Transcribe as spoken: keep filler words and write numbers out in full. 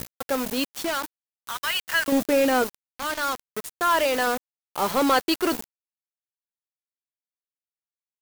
वीथ्य आयुधरूपेण ग्रहाणां विस्तारेण अहम् अतिक्रुद्ध